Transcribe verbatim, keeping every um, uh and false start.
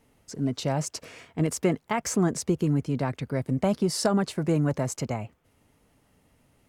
in the chest. And it's been excellent speaking with you, Doctor Griffin. Thank you so much for being with us today.